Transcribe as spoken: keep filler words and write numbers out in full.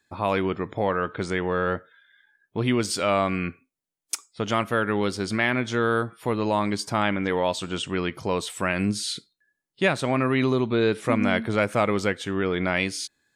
Hollywood Reporter because they were, well, he was, um, so John Ferreter was his manager for the longest time, and they were also just really close friends. Yeah, so I want to read a little bit from mm-hmm. that because I thought it was actually really nice.